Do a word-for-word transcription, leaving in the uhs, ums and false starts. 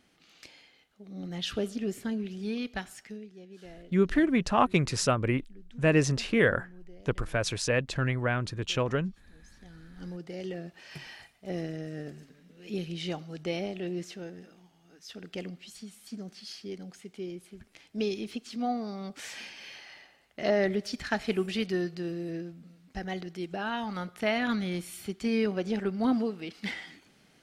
You appear to be talking to somebody that isn't here, the professor said, turning round to the children. Sur lequel on puisse s'identifier. Donc c'était, c'est... Mais effectivement, on... euh, le titre a fait l'objet de, de pas mal de débats en interne et c'était, on va dire, le moins mauvais.